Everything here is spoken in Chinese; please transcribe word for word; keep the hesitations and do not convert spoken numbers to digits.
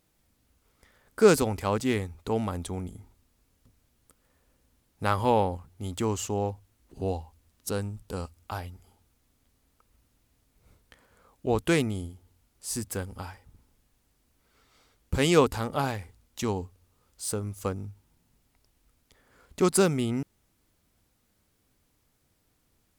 各种条件都满足你，然后你就说我真的爱你，我对你是真爱。朋友谈爱就生分，就证明